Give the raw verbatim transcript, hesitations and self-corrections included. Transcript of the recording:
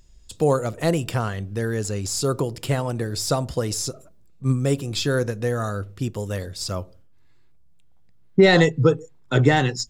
sport of any kind, there is a circled calendar someplace making sure that there are people there. So, yeah, and it, but again, it's